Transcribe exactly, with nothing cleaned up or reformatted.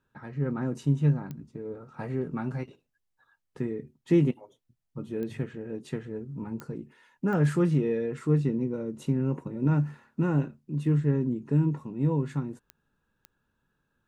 还是蛮有亲切感的，就还是蛮开心。对，这一点我觉得确实确实蛮可以。那说起说起那个亲人和朋友，那那就是你跟朋友上一次。